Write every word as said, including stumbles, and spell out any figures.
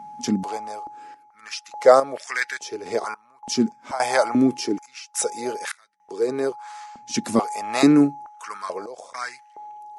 של ברנר, מן השתיקה המוחלטת של העלמות של ההיעלמות של איש צעיר אחד ברנר, שכבר איננו, כלומר לא חי,